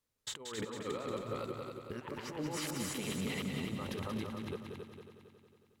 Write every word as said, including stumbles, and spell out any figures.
Story